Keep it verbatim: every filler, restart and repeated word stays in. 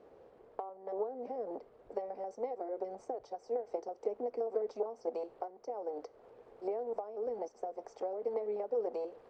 On the one hand, there has never been such a surfeit of technical virtuosity and talent. Young violinists of extraordinary ability,